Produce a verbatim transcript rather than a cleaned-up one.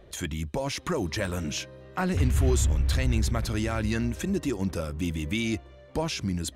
für die Bosch Pro Challenge. Alle Infos und Trainingsmaterialien findet ihr unter w w w punkt bosch Bindestrich